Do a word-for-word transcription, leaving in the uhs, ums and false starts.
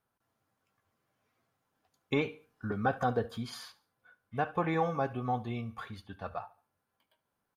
Et, le matin d'Athis, Napoléon m'a demandé une prise de tabac.